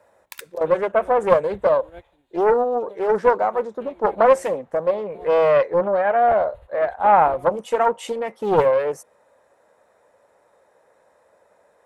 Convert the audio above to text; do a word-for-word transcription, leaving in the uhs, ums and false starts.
Agora já tá fazendo. Então, eu, eu jogava de tudo um pouco. Mas assim, também é, eu não era. É, ah, vamos tirar o time aqui. É,